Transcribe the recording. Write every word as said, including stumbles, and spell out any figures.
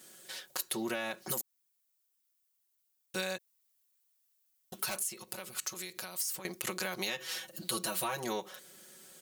które no, w edukacji o prawach człowieka w swoim programie, dodawaniu